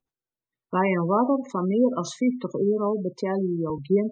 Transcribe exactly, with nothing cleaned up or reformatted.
By in oarder fan mear as fyftich euro betelje jo gjin